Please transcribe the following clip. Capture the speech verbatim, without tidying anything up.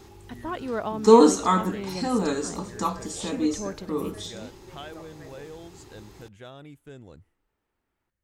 I thought you were all Those are the pillars of Doctor Sebi's approach. Tywin Wales and Kajani Finland.